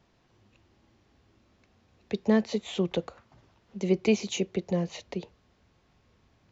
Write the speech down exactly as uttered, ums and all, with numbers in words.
пятнадцать суток две тысячи пятнадцатый